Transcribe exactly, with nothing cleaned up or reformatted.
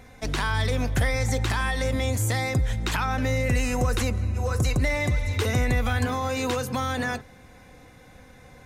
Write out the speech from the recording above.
They call him crazy, call him insane. Tommy Lee was his, was his name. They never know he was born a